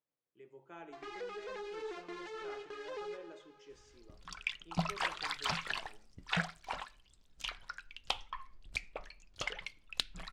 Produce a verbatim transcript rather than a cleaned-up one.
Le vocali dipendenti sono mostrate nella tabella successiva, in forma convenzionale.